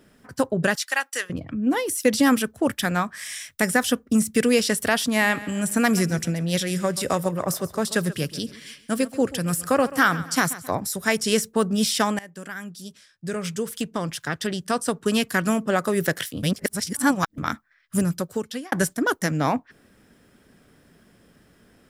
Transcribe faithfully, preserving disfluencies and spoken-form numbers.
to ubrać kreatywnie. No i stwierdziłam, że kurczę, no tak zawsze inspiruję się strasznie Stanami Zjednoczonymi, jeżeli chodzi o w ogóle o słodkości, o wypieki. No mówię, kurczę, no skoro tam ciastko, słuchajcie, jest podniesione do rangi drożdżówki pączka, czyli to, co płynie każdemu Polakowi we krwi. Mówię, no to kurczę, jadę z tematem, no.